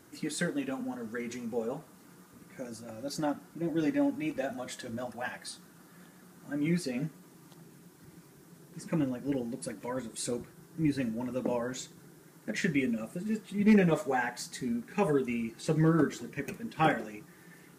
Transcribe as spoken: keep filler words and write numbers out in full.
You certainly don't want a raging boil, because uh, that's not, you don't really don't need that much to melt wax. I'm using, these come in like little, looks like bars of soap. I'm using one of the bars. That should be enough. Just, you need enough wax to cover the, submerge the pickup entirely,